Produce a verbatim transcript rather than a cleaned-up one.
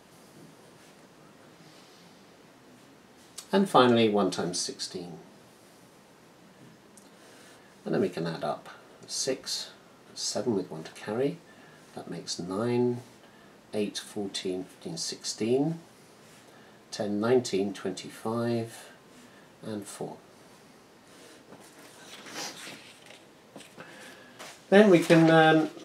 And finally one times sixteen. And then we can add up six, seven with one to carry, that makes nine, eight, fourteen, fifteen, sixteen, ten, nineteen, twenty-five, and four. Then we can um,